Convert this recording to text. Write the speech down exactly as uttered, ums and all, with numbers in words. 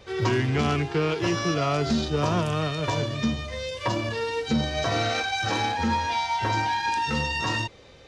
dengan keikhlasan.